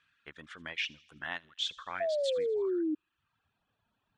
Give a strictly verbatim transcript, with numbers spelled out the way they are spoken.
gave information of the man which surprised Sweetwater.